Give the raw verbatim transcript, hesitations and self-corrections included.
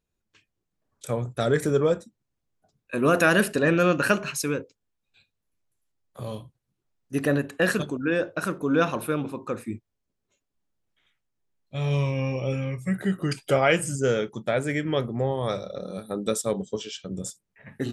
هو انت عرفت دلوقتي؟ الوقت عرفت لان انا دخلت حاسبات. اه. دي كانت اخر كليه، اخر كليه حرفيا بفكر فيها. اه انا فاكر كنت عايز كنت عايز اجيب مجموع آه، هندسة وما اخشش هندسة.